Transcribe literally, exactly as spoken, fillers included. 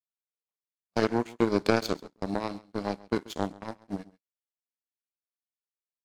They rushed through the desert with the mind who had boots on alchemy.